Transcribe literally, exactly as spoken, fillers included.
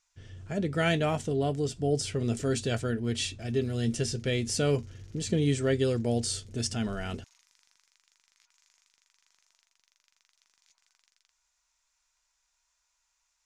I had to grind off the Loveless bolts from the first effort, which I didn't really anticipate, so I'm just going to use regular bolts this time around.